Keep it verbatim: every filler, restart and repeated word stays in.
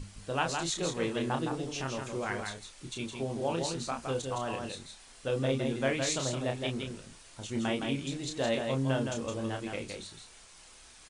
The lad's discovery of a navigable channel throughout between Cornwallis and Bathurst Islands, though made in the very summer he left England, has remained even to this day unknown to other navigators.